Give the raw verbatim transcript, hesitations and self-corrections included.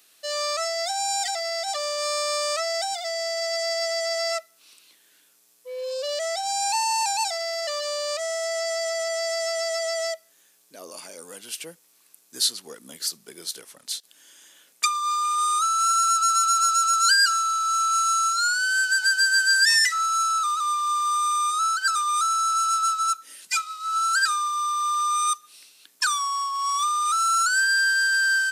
Now the higher register, this is where it makes the biggest difference.